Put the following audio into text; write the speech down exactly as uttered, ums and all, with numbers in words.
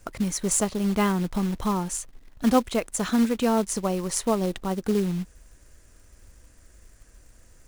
Darkness was settling down upon the pass, and objects a hundred yards away were swallowed by the gloom.